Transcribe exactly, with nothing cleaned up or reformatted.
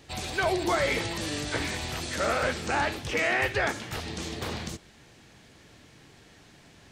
No way! Curse that kid!